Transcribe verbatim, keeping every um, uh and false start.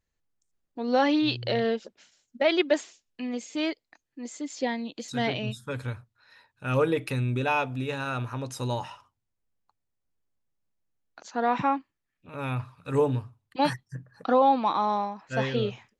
والله آه، في بالي بس نسيت. نسيت يعني مش اسمها فاكر- ايه. مش فاكرة. اقول لك كان بيلعب ليها محمد صلاح. صراحة. اه روما. مم... روما، اه ايوه. صحيح.